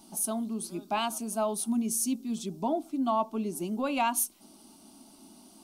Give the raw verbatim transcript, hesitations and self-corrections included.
São dos repasses aos municípios de Bonfinópolis, em Goiás,